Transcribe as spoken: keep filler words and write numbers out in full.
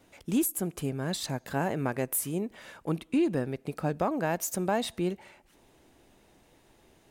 Lies zum Thema Chakra im Magazin und übe mit Nicole Bongartz zum Beispiel,